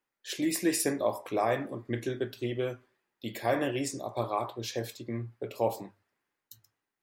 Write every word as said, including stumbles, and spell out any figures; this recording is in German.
Schließlich sind auch Klein- und Mittelbetriebe, die keine Riesenapparate beschäftigen, betroffen.